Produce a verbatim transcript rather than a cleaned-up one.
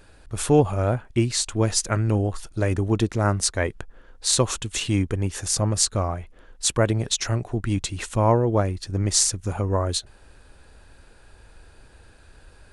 Before her, east, west and north, lay the wooded landscape, soft of hue beneath a summer sky, spreading its tranquil beauty far away to the mists of the horizon.